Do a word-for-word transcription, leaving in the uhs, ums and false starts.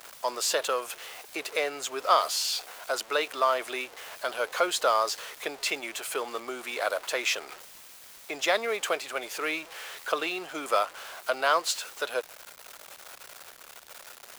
on the set of It Ends With Us, as Blake Lively and her co-stars continue to film the movie adaptation. In January twenty twenty-three, Colleen Hoover announced that her